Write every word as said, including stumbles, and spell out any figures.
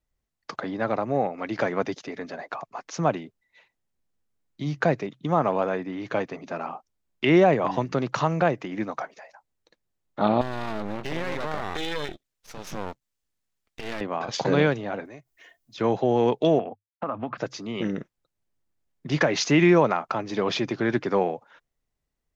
とか言いながらも、まあ、理解はできているんじゃないか。まあ、つまり、言い換えて、今の話題で言い換えてみたら、エーアイ は本当に考えているのかみたいな。ああ、なるほど。エーアイ は、エーアイ、そうそう。エーアイ はこの世にあるね、情報をただ僕たちに理解しているような感じで教えてくれるけど、